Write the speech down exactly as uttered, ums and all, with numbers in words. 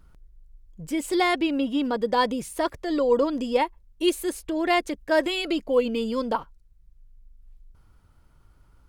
जिसलै बी मिगी मददा दी सख्त लोड़ होंदी ऐ, इस स्टोरै च कदें बी कोई नेईं होंदा।